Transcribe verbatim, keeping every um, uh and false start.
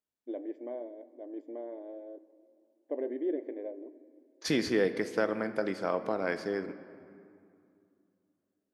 la misma, la misma sobrevivir en general, ¿no? Sí, sí, hay que estar mentalizado para ese